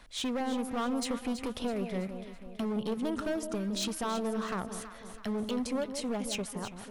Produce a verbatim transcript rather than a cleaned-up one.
She ran as long as her feet could carry her, and when evening closed in, she saw a little house, and went into it to rest herself.